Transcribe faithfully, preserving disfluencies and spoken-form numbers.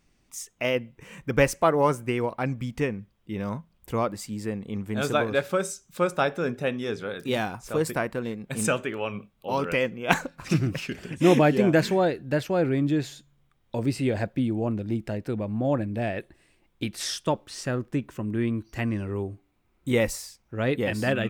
and the best part was they were unbeaten, you know, throughout the season. Invincible. It was like their first first title in ten years, right? Yeah, Celtic, first title in, in and Celtic won all, all ten. Yeah. No, but I think yeah. that's why that's why Rangers. Obviously, you're happy you won the league title, but more than that, it stopped Celtic from doing ten in a row. Yes. Right? Yes. And that, mm-hmm. I